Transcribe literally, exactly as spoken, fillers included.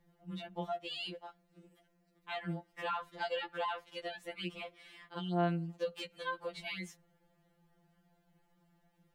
मुझे बहुत ही I don't know craft अगर आप क्राफ्ट की तरफ से देखें तो कितना कुछ है